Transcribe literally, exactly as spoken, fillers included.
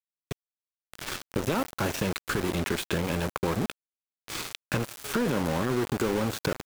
So that, I think, pretty interesting and important. And furthermore, we can go one step